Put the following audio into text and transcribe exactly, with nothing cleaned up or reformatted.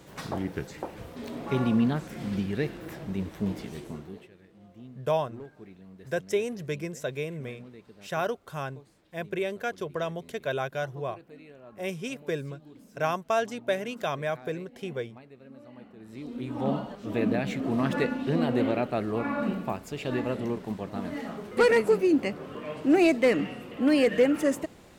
mobilității. Eliminat direct din funcții de conducere. Dawn. The Change Begins Again में शाहरुख खान ऐं प्रियंका चोपड़ा मुख्य कलाकार हुआ ऐं ही फिल्म रामपाल जी पहिरीं कामयाब फिल्म थी वई। Îi vom vedea și cunoaște în adevărata lor față și adevăratul lor comportament. Fără cuvinte. Nu e demn. Nu e demn să stea